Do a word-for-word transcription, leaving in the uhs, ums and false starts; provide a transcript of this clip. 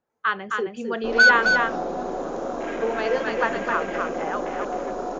อ่านหนังสือพิมพ์วันนี้หรือยังรู้ไหมเรื่องนี้กลายเป็นข่าวใหญ่แล้ว